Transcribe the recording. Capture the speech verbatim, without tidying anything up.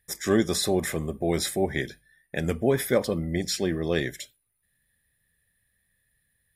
withdrew the sword from the boy's forehead, and the boy felt immensely relieved.